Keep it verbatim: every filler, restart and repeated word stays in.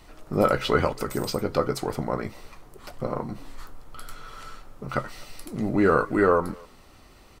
And that actually helped. That gave us like a ducat's worth of money. Um, okay. We are, we are